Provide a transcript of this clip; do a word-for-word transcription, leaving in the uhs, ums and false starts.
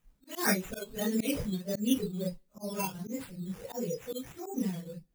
Mary spoke with animation of their meeting with, or rather missing, Miss Elliot so extraordinarily.